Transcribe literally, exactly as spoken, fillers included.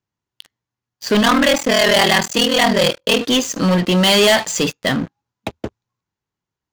Su nombre se debe a las siglas de X Multimedia System.